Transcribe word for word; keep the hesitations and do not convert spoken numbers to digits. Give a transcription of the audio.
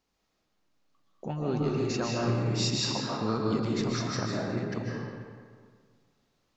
光萼野丁香位于西草科野丁香属下的一个变种。